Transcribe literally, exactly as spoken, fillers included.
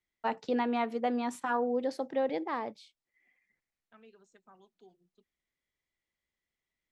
aqui na minha vida, a minha saúde, eu sou prioridade. Amiga, você falou tudo.